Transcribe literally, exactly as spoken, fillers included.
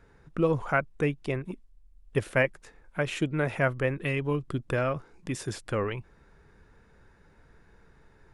blow had taken effect, I should not have been able to tell this story.